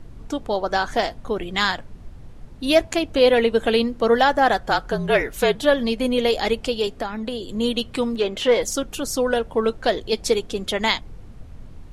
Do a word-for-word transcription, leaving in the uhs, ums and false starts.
போவதாக கூறினார். இயற்கை பேரழிவுகளின் பொருளாதார தாக்கங்கள் பெடரல் நிதிநிலை அறிக்கையை தாண்டி நீடிக்கும் என்று சுற்றுச்சூழல் குழுக்கள் எச்சரிக்கின்றன.